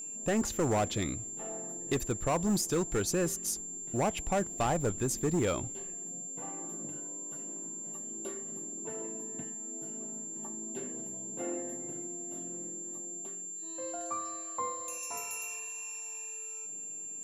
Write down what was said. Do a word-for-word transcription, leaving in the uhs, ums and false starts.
Thanks for watching. If the problem still persists, watch part five of this video.